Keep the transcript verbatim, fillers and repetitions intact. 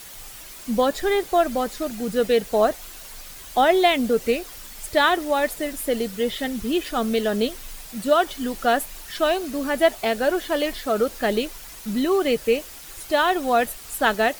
বছরের পর বছর গুজবের পর অরল্যান্ডোতে স্টার ওয়ার্সের সেলিব্রেশন ভি সম্মেলনে জর্জ লুকাস স্বয়ং দুহাজার এগারো সালের শরৎকালে ব্লু রেতে স্টার ওয়ার্স সাগার